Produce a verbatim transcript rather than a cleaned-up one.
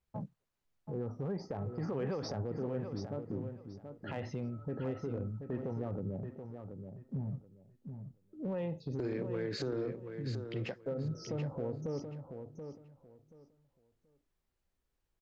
我有时会想，其实我也有想过这个问题，到底开心会不会是人最重要的呢？最重要的呢？嗯嗯，因为其实对我也是，我也是，人生活着，生活着。